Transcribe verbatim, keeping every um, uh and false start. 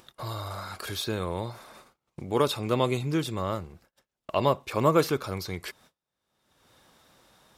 아, 글쎄요. 뭐라 장담하긴 힘들지만 아마 변화가 있을 가능성이 크...